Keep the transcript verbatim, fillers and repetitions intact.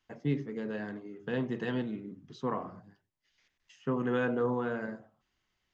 خفيفة كده يعني، فاهم، تتعمل بسرعة. الشغل بقى اللي هو